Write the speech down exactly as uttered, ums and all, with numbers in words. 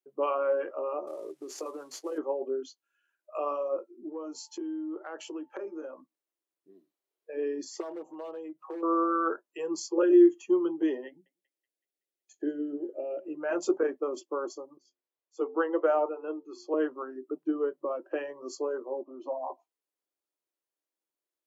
by uh, the Southern slaveholders uh, was to actually pay them a sum of money per enslaved human being to uh, emancipate those persons, so bring about an end to slavery, but do it by paying the slaveholders off.